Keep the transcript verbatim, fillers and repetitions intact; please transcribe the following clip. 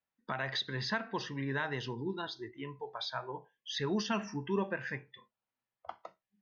Para expresar posibilidades o dudas de tiempo pasado se usa el futuro perfecto.